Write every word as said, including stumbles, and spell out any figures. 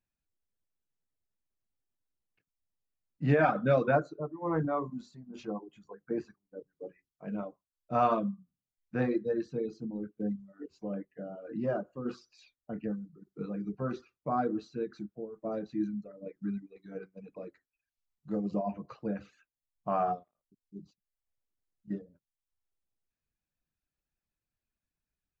Yeah, no, that's everyone I know who's seen the show, which is like basically everybody I know. Um, they they say a similar thing where it's like, uh, yeah, first I can't remember, but like the first five or six or four or five seasons are like really really good, and then it like goes off a cliff. Uh, it's yeah,